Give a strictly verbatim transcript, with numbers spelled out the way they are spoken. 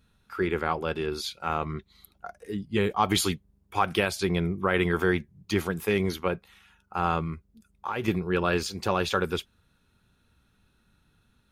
creative outlet is. Um, yeah, obviously, podcasting and writing are very different things, but um, I didn't realize until I started this